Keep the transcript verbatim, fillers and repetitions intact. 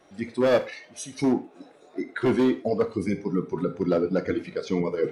victoire. S'il faut crever, on va crever pour, le, pour, la, pour la, la qualification.